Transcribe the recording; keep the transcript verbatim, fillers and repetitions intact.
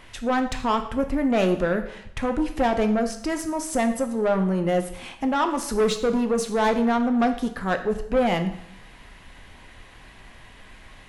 One talked with her neighbor, Toby felt a most dismal sense of loneliness and almost wished that he was riding on the monkey cart with Ben.